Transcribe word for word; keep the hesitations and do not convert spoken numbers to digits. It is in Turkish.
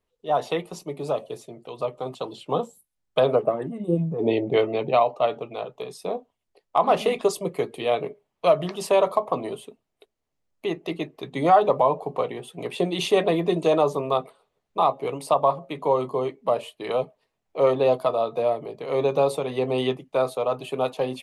Ya şey kısmı güzel, kesinlikle uzaktan çalışma. Ben de dahil yeni deneyim diyorum ya, bir altı aydır neredeyse. Ama şey Evet. kısmı kötü yani. Ya bilgisayara kapanıyorsun. Bitti gitti. Dünyayla bağ koparıyorsun gibi. Şimdi iş yerine gidince en azından ne yapıyorum? Sabah bir goy goy başlıyor. Öğleye kadar devam ediyor. Öğleden sonra yemeği yedikten sonra hadi şuna çay iç